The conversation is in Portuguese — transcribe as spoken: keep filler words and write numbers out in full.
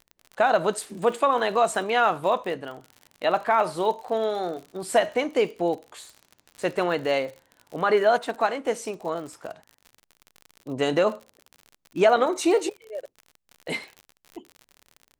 Cara, vou te, vou te falar um negócio. A minha avó, Pedrão, ela casou com uns setenta e poucos. Pra você ter uma ideia. O marido dela tinha quarenta e cinco anos, cara. Entendeu? E ela não tinha dinheiro.